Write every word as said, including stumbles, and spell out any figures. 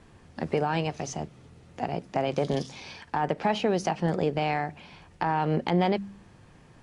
I'd be lying if I said that I, that I didn't. Uh, the pressure was definitely there. Um, and then it